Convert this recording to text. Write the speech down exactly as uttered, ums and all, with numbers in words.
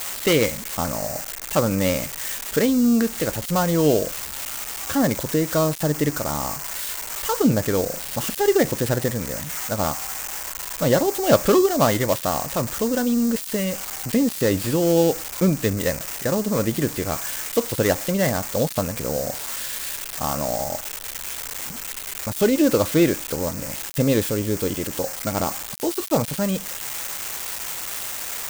で、あの、多分ね、プレイングっていうか立ち回りをかなり固定化されてるから、多分だけど、まあ、はち割ぐらい固定されてるんだよね。だから、まあ、やろうと思えばプログラマーいればさ、多分プログラミングして全試合自動運転みたいな、やろうと思えばできるっていうか、ちょっとそれやってみたいなって思ったんだけど、あの、まあ、処理ルートが増えるってことなんだよね。攻める処理ルートを入れると。だから、そうするとさすがに、